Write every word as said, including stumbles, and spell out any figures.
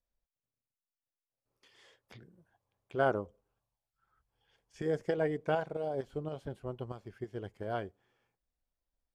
Cl- Claro, sí, es que la guitarra es uno de los instrumentos más difíciles que hay.